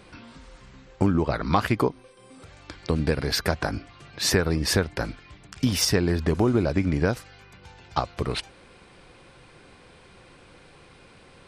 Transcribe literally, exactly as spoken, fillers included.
Un lugar mágico donde rescatan, se reinsertan y se les devuelve la dignidad a pros.